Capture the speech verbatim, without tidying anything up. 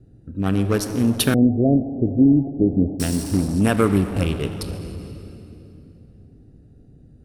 Money was in turn lent to these businessmen who never repaid it.